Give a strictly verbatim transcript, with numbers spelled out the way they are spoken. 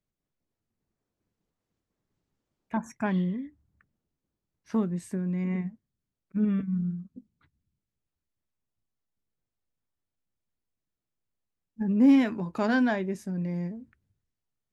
確かに。そうですよね。うん。ねえ、わからないですよね。